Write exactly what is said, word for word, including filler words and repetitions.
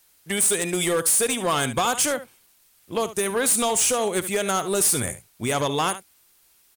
Producer in New York City, Ryan Botcher. Look, there is no show if you're not listening. We have a lot